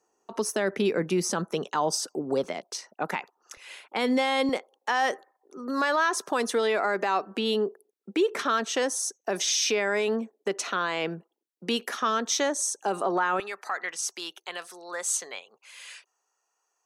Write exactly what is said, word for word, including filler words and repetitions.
couples therapy or do something else with it. Okay. And then uh, my last points really are about being, be conscious of sharing the time. Be conscious of allowing your partner to speak and of listening.